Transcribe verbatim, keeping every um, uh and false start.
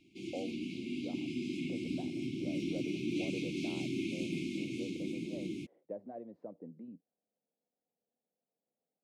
always do the job. Doesn't matter, right? Whether we want it or not, and we and, and again, that's not even something deep.